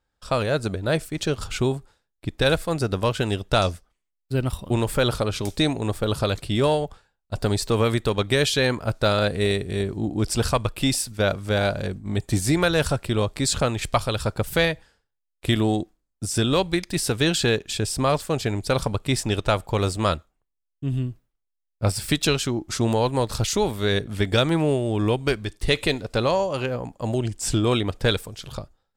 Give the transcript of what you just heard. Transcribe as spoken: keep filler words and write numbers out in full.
אחר יד, זה בעיניי פיצ'ר חשוב, כי טלפון זה דבר שנרטב. זה נכון. הוא נופל לך לשירותים, הוא נופל לך לכיור, אתה מסתובב איתו בגשם, אתה, אה, אה, הוא, הוא אצלך בכיס, וה, והמתיזים עליך, כאילו הכיס שלך נשפך עליך קפה, כאילו, זה לא בלתי סביר ש, שסמארטפון שנמצא לך בכיס נרטב כל הזמן. Mm-hmm. אז פיצ'ר שהוא, שהוא מאוד מאוד חשוב, ו, וגם אם הוא לא בתקן, אתה לא הרי אמור לצלול עם הטלפון שלך.